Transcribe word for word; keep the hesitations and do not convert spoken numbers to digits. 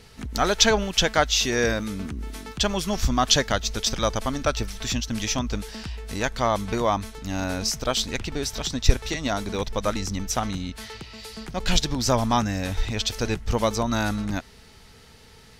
Ale czemu czekać, czemu znów ma czekać te cztery lata? Pamiętacie w dwa tysiące dziesiątym jaka była straszne, jakie były straszne cierpienia, gdy odpadali z Niemcami. No każdy był załamany. Jeszcze wtedy prowadzone